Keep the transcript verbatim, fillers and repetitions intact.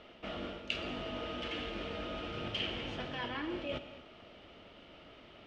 Sekarang